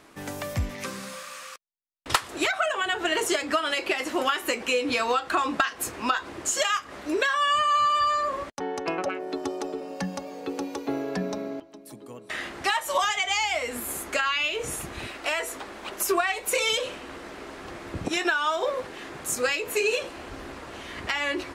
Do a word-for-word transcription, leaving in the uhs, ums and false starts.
Yeah, hello, my name is you're gonna make it for once again here. Welcome back to my channel. To God. Guess what it is, guys? It's twenty, you know, twenty, and